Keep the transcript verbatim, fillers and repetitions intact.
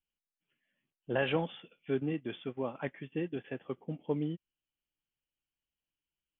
L'agence venait de se voir accusée de s'être compromise.